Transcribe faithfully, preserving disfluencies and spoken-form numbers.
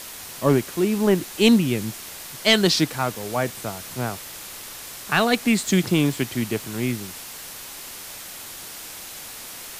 are the Cleveland Indians and the Chicago White Sox. Now, I like these two teams for two different reasons.